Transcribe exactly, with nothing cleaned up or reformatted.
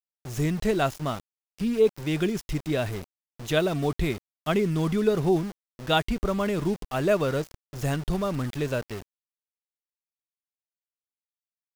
Xanthelasma ही एक वेगळी स्थिती आहे, ज्याला मोठे आणि नोड्युलर होऊन गाठीप्रमाणे रूप आल्यावरच झॅन्थोमा म्हंटले जाते.